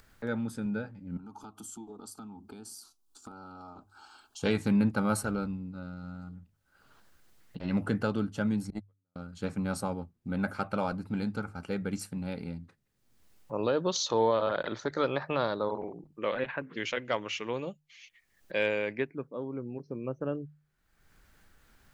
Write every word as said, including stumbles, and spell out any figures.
حاجة الموسم ده، يعني منك خدت السوبر اصلا والكاس. ف شايف ان انت مثلا آه، يعني ممكن تاخدوا الشامبيونز ليج؟ شايف ان هي صعبة منك حتى لو عديت من الانتر فهتلاقي باريس في النهائي يعني. والله بص، هو الفكرة إن إحنا لو لو أي حد يشجع برشلونة، آه، جيت له في أول الموسم مثلا